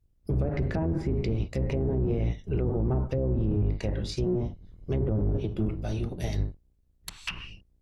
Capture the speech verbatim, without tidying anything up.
Vatican City keken aye lobo ma pe oyie keto cinge me donyo i dul pa U N